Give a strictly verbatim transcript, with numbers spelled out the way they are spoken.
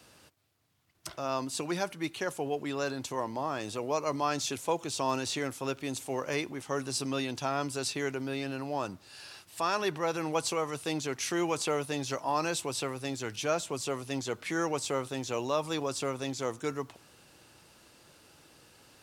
Um, so we have to be careful what we let into our minds, or what our minds should focus on is here in Philippians four eight. We've heard this a million times. Let's hear it a million and one. Finally, brethren, whatsoever things are true, whatsoever things are honest, whatsoever things are just, whatsoever things are pure, whatsoever things are lovely, whatsoever things are of good report.